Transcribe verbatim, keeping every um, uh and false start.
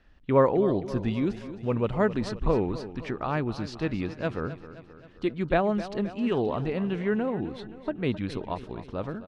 You are old, said the youth. One would hardly suppose that your eye was as steady as ever. Yet you balanced an eel on the end of your nose. What made you so awfully clever?